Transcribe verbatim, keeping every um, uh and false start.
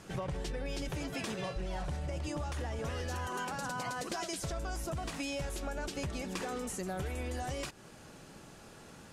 Me really feel to give up me, take you up like your Lord. Got this trouble so my face, man I fi give thanks in a real life.